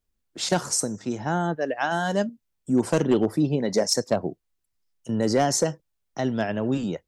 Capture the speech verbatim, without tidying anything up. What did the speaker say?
شخص في هذا العالم يفرغ فيه نجاسته، النجاسة المعنوية